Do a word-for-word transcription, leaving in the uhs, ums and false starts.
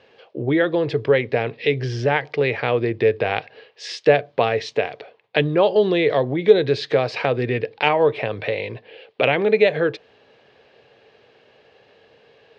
We are going to break down exactly how they did that step by step. And not only are we going to discuss how they did our campaign, but I'm going to get her to